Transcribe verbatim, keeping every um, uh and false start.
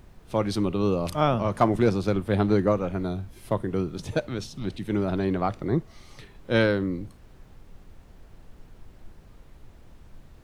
For ligesom at, du ved, at, ah. at kamuflere sig selv, for han ved godt, at han er fucking død, hvis, er, hvis, hvis de finder ud af, at han er en af vagterne, ikke? Øhm.